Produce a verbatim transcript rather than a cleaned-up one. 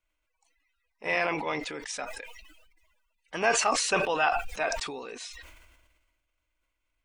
And I'm going to accept it. And that's how simple that, that tool is.